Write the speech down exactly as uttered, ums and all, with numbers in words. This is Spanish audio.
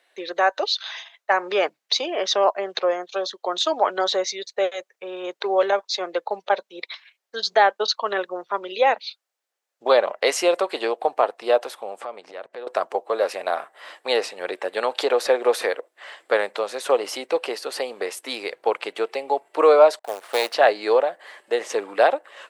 datos, también, ¿sí? Eso entró dentro de su consumo. No sé si usted eh, tuvo la opción de compartir sus datos con algún familiar. Bueno, es cierto que yo compartí datos con un familiar, pero tampoco le hacía nada. Mire, señorita, yo no quiero ser grosero, pero entonces solicito que esto se investigue, porque yo tengo pruebas con fecha y hora del celular